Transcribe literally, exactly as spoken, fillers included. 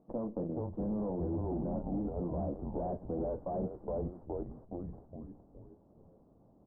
company generally do not utilize flashlight fight.